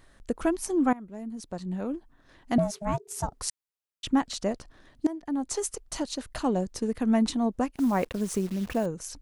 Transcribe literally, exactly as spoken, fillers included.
The crimson rambler in his buttonhole, and his red socks, which matched it, lent an artistic touch of colour to the conventional black and white of his evening clothes.